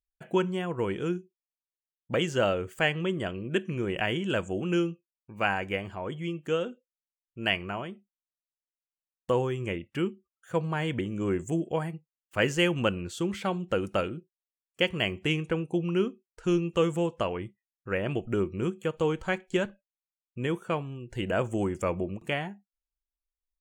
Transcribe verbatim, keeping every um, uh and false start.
Quên nhau rồi ư? Bấy giờ Phan mới nhận đích người ấy là Vũ Nương và gạn hỏi duyên cớ. Nàng nói, tôi ngày trước không may bị người vu oan, phải gieo mình xuống sông tự tử. Các nàng tiên trong cung nước thương tôi vô tội, rẽ một đường nước cho tôi thoát chết. Nếu không thì đã vùi vào bụng cá.